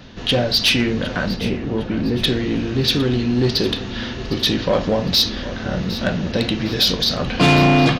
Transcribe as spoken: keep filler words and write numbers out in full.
jazz tune, and it will be literally, literally littered with two five ones, and, and they give you this sort of sound.